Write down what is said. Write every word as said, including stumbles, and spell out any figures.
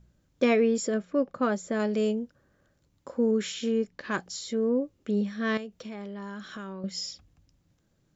there is a food court selling Kushikatsu behind Kaela's house.